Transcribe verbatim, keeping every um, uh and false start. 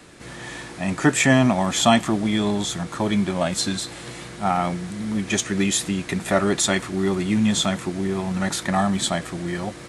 encryption or cipher wheels or coding devices. Uh, we've just released the Confederate cipher wheel, the Union cipher wheel, and the Mexican Army cipher wheel.